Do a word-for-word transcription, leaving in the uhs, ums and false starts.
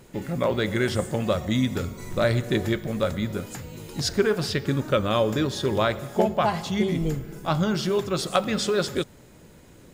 no canal da Igreja Pão da Vida, da R T V Pão da Vida. Inscreva-se aqui no canal, dê o seu like, compartilhe, compartilhe. Arranje outras, abençoe as pessoas.